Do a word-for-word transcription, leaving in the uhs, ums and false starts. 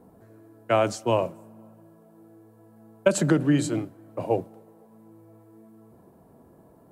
God's love. That's a good reason to hope.